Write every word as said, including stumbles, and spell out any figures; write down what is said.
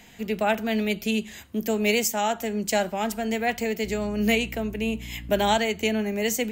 Department में थी, तो मेरे साथ चार पांच बंदे बैठे हुए थे जो नई कंपनी बना रहे थे। उन्होंने मेरे से